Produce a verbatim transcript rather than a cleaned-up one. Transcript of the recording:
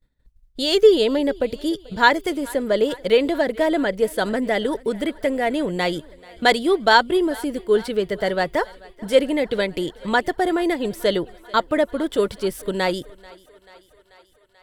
ఏది ఏమైనప్పటికీ, భారతదేశం వలె, రెండు వర్గాల మధ్య సంబంధాలు ఉద్రిక్తంగానే ఉన్నాయి మరియు బాబ్రీ మసీదు కూల్చివేత తర్వాత జరిగినటువంటి మతపరమైన హింసలు అప్పుడప్పుడు చోటుచేసుకున్నాయి.